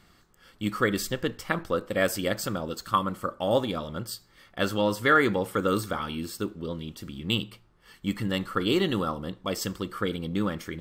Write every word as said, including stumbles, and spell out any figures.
You create a snippet template that has the X M L that's common for all the elements, as well as variable for those values that will need to be unique. You can then create a new element by simply creating a new entry